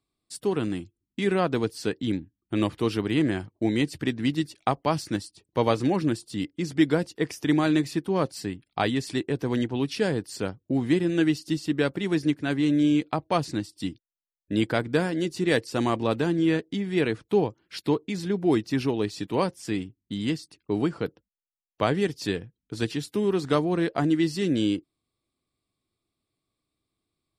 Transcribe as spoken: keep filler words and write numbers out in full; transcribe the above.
стороны и радоваться им, но в то же время уметь предвидеть опасность, по возможности избегать экстремальных ситуаций, а если этого не получается, уверенно вести себя при возникновении опасностей. Никогда не терять самообладание и веры в то, что из любой тяжелой ситуации есть выход. Поверьте, зачастую разговоры о невезении